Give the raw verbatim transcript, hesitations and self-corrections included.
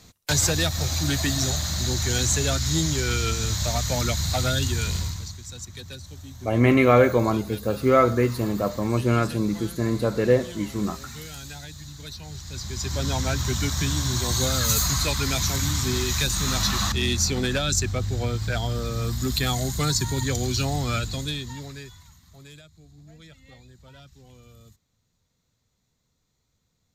Un salaire pour tous les paysans, donc un salaire digne euh, par rapport à leur travail, euh, parce que ça c'est catastrophique. Baimenik gabeko manifestazioak deitzen eta promozionatzen dituztenentzat ere isunak. Un arrêt du libre-échange, parce que c'est pas normal que deux pays nous envoient euh, toutes sortes de marchandises et cassent le marché. Et si on est là, c'est pas pour euh, faire euh, bloquer un rond-point, c'est pour dire aux gens, euh, attendez, nous on est, on est là pour vous nourrir, quoi. On n'est pas là pour... Euh,